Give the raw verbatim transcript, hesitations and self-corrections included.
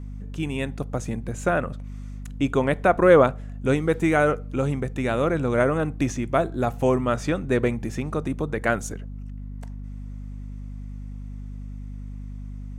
quinientos pacientes sanos. Y con esta prueba, los, investigador, los investigadores lograron anticipar la formación de veinticinco tipos de cáncer.